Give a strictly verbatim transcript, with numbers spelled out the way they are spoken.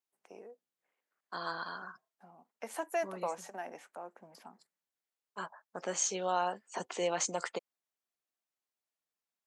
っていう。ああ。え、撮影とかはしないですか、久美さん。あ、私は撮影はしなくて